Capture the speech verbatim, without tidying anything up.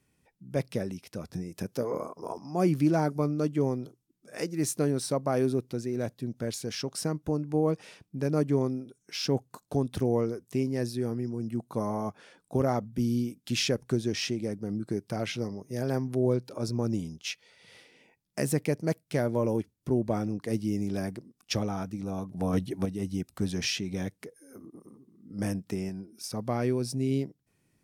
be kell iktatni. Tehát a, a mai világban nagyon, egyrészt nagyon szabályozott az életünk persze sok szempontból, de nagyon sok kontroll tényező, ami mondjuk a korábbi kisebb közösségekben működő társadalom jelen volt, az ma nincs. Ezeket meg kell valahogy próbálnunk egyénileg, családilag, vagy, vagy egyéb közösségek mentén szabályozni.